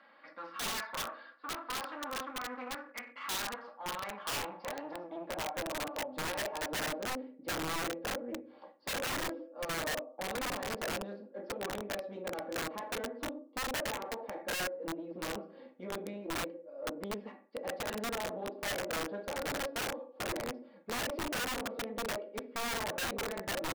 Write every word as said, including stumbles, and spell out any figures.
this hacks one. So the first and the most important thing is it has its online hiring challenges being conducted in the month of July as well as in January and February. So it has uh, online hiring challenges. It's a coding test being conducted on HackerRank. So through the app of hackers in these months, you will be like uh, these challenges are both for internships as well as for full times. Like it's a great opportunity. Like if you are very good at